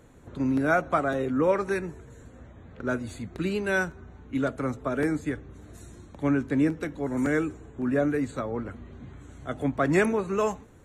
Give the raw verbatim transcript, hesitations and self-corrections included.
Oportunidad para el orden, la disciplina y la transparencia con el teniente coronel Julián Leizaola. Acompañémoslo